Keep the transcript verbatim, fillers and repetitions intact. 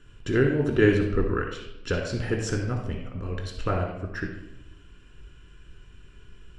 During all the days of preparation, Jackson had said nothing about his plan of retreat.